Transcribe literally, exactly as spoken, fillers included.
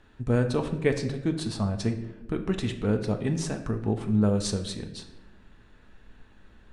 Birds often get into good society, but British birds are inseparable from low associates.